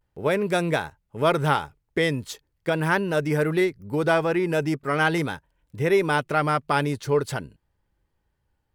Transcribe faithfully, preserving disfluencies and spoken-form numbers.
वैनगङ्गा, वर्धा, पेन्च, कन्हान नदीहरूले गोदावरी नदी प्रणालीमा धेरै मात्रामा पानी छोड्छन्।